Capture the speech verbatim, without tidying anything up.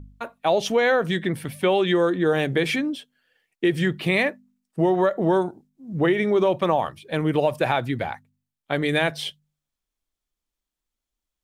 elsewhere, if you can fulfill your, your ambitions. If you can't, we're, we're waiting with open arms, and we'd love to have you back. I mean, that's